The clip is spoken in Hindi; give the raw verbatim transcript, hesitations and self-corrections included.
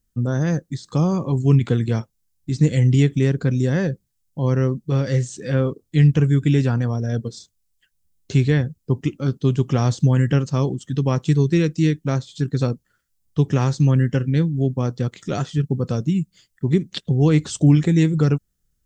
बंदा है इसका, वो निकल गया, इसने एनडीए क्लियर कर लिया है और एस इंटरव्यू के लिए जाने वाला है बस। ठीक है, तो क्ल- तो जो क्लास मॉनिटर था उसकी तो बातचीत होती रहती है क्लास टीचर के साथ। तो क्लास मॉनिटर ने वो बात जाके क्लास टीचर को बता दी, क्योंकि वो एक स्कूल के लिए भी गर्व